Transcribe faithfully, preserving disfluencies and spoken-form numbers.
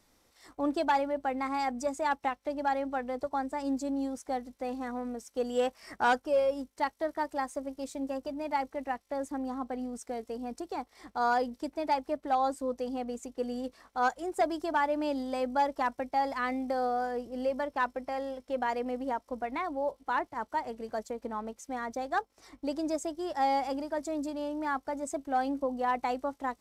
उनके बारे में पढ़ना है। अब जैसे आप ट्रैक्टर के बारे में पढ़ रहे हैं तो कौन सा इंजन यूज करते हैं हम इसके लिए, ट्रैक्टर का क्लासिफिकेशन क्या है, कितने टाइप के ट्रैक्टर्स हम यहाँ पर यूज करते हैं, ठीक है, आ, कितने टाइप के प्लॉज होते हैं बेसिकली, इन सभी के बारे में, labour capital and labour capital के बारे में भी आपको पढ़ना है। वो पार्ट आपका एग्रीकल्चर इकोनॉमिक्स में आ जाएगा। लेकिन जैसे कि एग्रीकल्चर इंजीनियरिंग में आपका जैसे प्लॉइंग हो गया, टाइप ऑफ ट्रैक्टर